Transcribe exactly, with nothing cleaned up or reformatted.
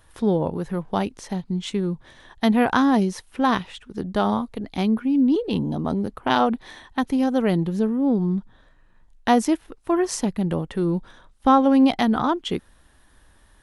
floor with her white satin shoe, and her eyes flashed with a dark and angry meaning among the crowd at the other end of the room, as if for a second or two following an object